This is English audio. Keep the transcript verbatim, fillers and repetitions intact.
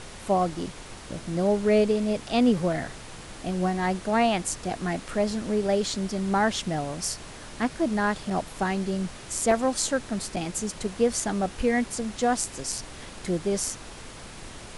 foggy, with no red in it anywhere, and when I glanced at my present relations in Marshmallows, I could not help finding several circumstances to give some appearance of justice to this